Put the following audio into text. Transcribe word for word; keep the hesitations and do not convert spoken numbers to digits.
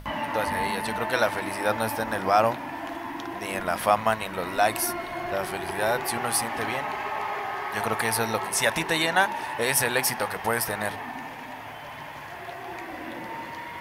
hacia ellas. Yo creo que la felicidad no está en el varo, ni en la fama, ni en los likes. La felicidad, si uno se siente bien, yo creo que eso es lo que, si a ti te llena, es el éxito que puedes tener.